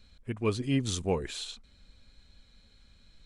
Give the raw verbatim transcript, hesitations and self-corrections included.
It was Eve's voice.